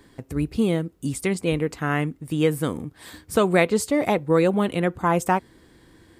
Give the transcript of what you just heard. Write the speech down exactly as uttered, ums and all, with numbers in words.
at three p.m. Eastern Standard Time via Zoom. So register at royal one enterprise dot com